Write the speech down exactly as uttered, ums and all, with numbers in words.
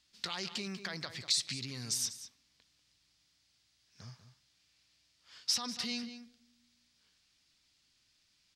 striking kind of experience. No? Something